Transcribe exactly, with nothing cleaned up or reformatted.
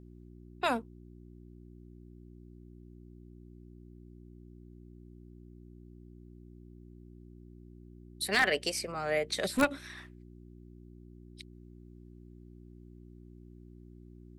Huh. Suena riquísimo, de hecho.